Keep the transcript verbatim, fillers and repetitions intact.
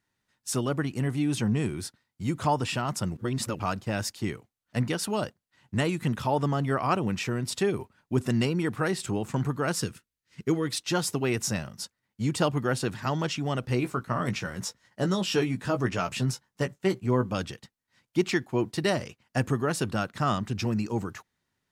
Celebrity interviews or news, you call the shots on Wings the Podcast queue. And guess what? Now you can call them on your auto insurance too with the Name Your Price tool from Progressive. It works just the way it sounds. You tell Progressive how much you want to pay for car insurance, and they'll show you coverage options that fit your budget. Get your quote today at progressive dot com to join the over